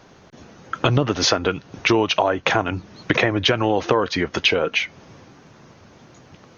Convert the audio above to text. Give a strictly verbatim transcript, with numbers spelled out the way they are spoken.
Another descendant, George I. Cannon, became a general authority of the church.